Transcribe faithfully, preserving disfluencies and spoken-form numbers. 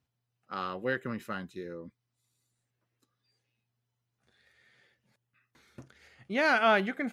Uh, where can we find you? Yeah, uh, you can